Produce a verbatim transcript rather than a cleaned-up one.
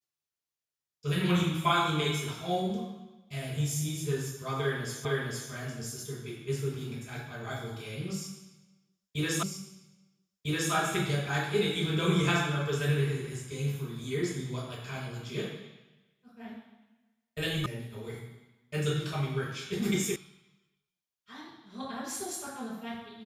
So then when he finally makes it home, and he sees his brother and his father and his friends and his sister ba basically being attacked by rival gangs, he decides he decides to get back in it even though he hasn't represented his his gang for years, and he want, like, kinda legit. And then he then, you know, where he ends up becoming rich, basic I well, I'm still stuck on the fact that you